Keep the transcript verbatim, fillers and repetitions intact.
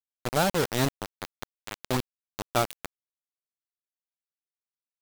latter end